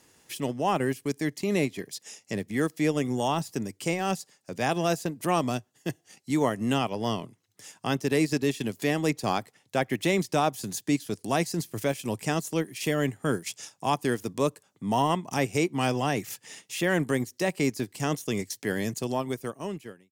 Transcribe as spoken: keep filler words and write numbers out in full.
waters with their teenagers. And if you're feeling lost in the chaos of adolescent drama, you are not alone. On today's edition of Family Talk, Doctor James Dobson speaks with licensed professional counselor Sharon Hirsch, author of the book, Mom, I Hate My Life. Sharon brings decades of counseling experience along with her own journey.